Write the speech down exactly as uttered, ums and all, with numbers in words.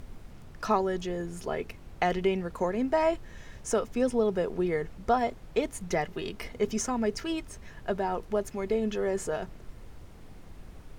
college's, like, editing recording bay, so it feels a little bit weird, but it's dead week. If you saw my tweets about what's more dangerous, uh,